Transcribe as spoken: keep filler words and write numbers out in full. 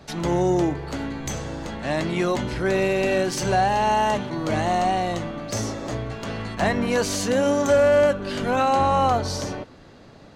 Smoke and your prayers like rhymes and your silver cross